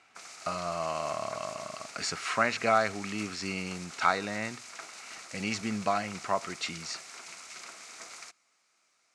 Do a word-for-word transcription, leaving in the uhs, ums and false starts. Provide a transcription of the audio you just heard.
Uh, it's a French guy who lives in Thailand, and he's been buying properties